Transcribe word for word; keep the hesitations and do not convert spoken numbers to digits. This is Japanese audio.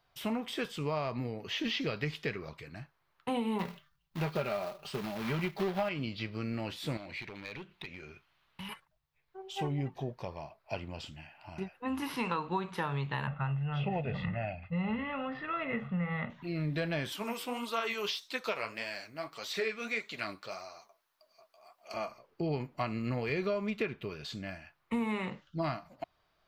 その季節はもう種子ができてるわけね。ええ、だからそのより広範囲に自分の子孫を広めるっていうそういう効果がありますね。はい、自分自身が動いちゃうみたいな感じなんですね。そうですね。えー、面白いですね。うん、でね、その存在を知ってからね、なんか西部劇なんかあをあの映画を見てるとですね、えー、まあ